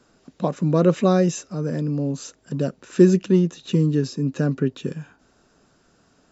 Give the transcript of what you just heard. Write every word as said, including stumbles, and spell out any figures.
Apart from butterflies, other animals adapt physically to changes in temperature.